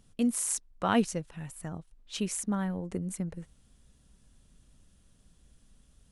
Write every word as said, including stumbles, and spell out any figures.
In spite of herself, she smiled in sympathy.